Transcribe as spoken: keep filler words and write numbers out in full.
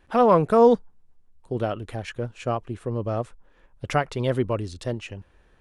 "Hello, Uncle!" called out Lukashka sharply from above, attracting everybody's attention.